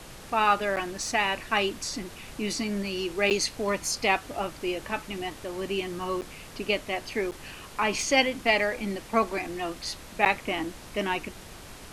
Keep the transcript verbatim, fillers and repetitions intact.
father on the sad heights and using the raised fourth step of the accompaniment, the Lydian mode, to get that through. I said it better in the program notes back then than I could